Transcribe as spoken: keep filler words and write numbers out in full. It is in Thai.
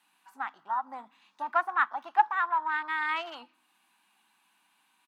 สมัครอีกรอบนึงแกก็สมัครแล้วแกก็ตามเรามาไง